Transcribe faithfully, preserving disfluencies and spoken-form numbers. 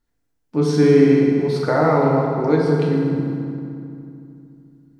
você buscar alguma coisa que